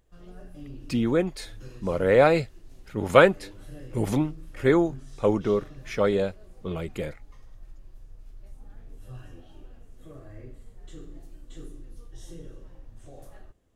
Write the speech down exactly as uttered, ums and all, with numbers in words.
Diwynt, moreau, rhwfaint, rhwfn, rhyw, powdwr, sioia, Loegr.